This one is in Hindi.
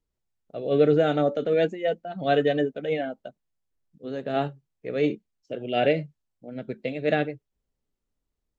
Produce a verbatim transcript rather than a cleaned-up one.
अब अगर उसे आना होता तो वैसे ही आता, हमारे जाने से थोड़ा ही ना आता। उसे कहा कि भाई सर बुला रहे, वरना पिटेंगे फिर आके।